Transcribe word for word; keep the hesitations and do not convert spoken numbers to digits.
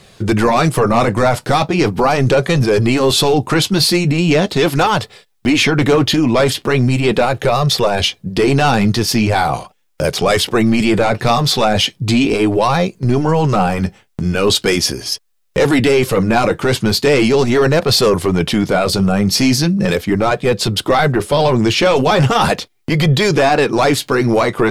The drawing for an autographed copy of Brian Duncan's A Neo Soul Christmas C D yet? If not, be sure to go to lifespringmedia.com slash day nine to see how. That's lifespringmedia.com slash D-A-Y numeral nine, no spaces. Every day from now to Christmas Day, you'll hear an episode from the two thousand nine season, and if you're not yet subscribed or following the show, why not? You can do that at LifespringWhyChristmas.